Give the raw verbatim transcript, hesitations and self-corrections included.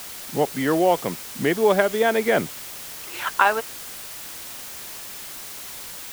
Well, you're welcome. Maybe we'll have you on again. I would